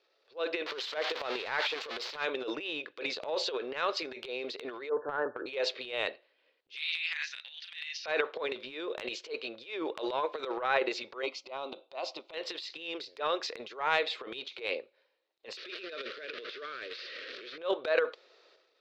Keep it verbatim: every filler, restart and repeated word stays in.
plugged-in perspective on the action from his time in the league, but he's also announcing the games in real time for E S P N. J J has the ultimate insider point of view, and he's taking you along for the ride as he breaks down the best defensive schemes, dunks, and drives from each game. And speaking of incredible drives, there's no better